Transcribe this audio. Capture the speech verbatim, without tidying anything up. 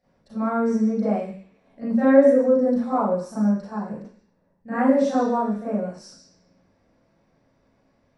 Tomorrow is a new day, and fair is the woodland hall of summer tide. Neither shall water fail us.